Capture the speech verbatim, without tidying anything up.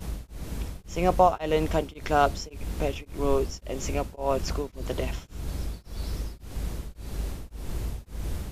Singapore Island Country Club, Saint Patrick Roads, and Singapore School for the Deaf.